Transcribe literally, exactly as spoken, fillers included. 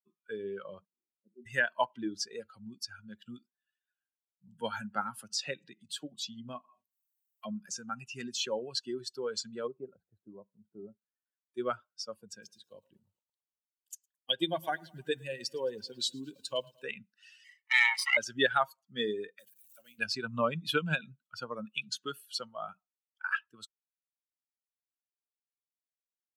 øh, og den her oplevelse af at komme ud til ham med Knud, hvor han bare fortalte i to timer om altså mange af de her lidt sjove og skæve historier, som jeg jo ikke ellers kan skrive op nogle steder. Det var så fantastisk at opleve. Og det var faktisk med den her historie, jeg så vil slutte og toppe dagen. Altså vi har haft med, at der var en, der har set ham nøgen i svømmehallen, og så var der en engelsk bøf, som var, ah, det var